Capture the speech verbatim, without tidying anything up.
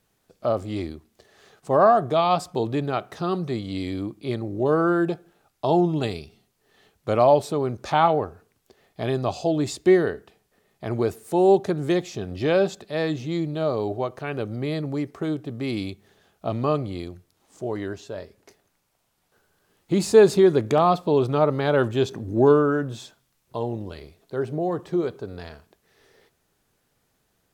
of you. For our gospel did not come to you in word only, but also in power and in the Holy Spirit and with full conviction, just as you know what kind of men we prove to be among you for your sake. He says here the gospel is not a matter of just words only. There's more to it than that.